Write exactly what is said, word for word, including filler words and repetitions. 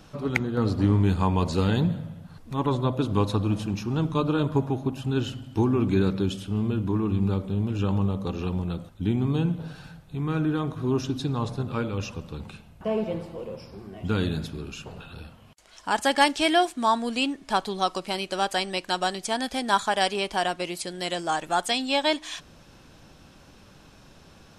Դվել են իրենց դիմումի համաձայն, առանձնապես բացատրություն չունեմ, կադրային փոփոխություններ բոլոր գերատեսչությունում էլ, բոլոր հիմնարկներում էլ ժամանակ առ ժամանակ լինում են, հիմա էլ իրանք որոշեցին անցնել այլ աշխատանքի։ Դա իրենց որոշումն էր։ Դա իրենց որոշումն էր, այո։ Արձագանքելով մամուլին Թաթուլ Հակոբյանի տված այն մեկնաբանությանը, թե նախարարի հետ հարաբերությունները լարված են եղել,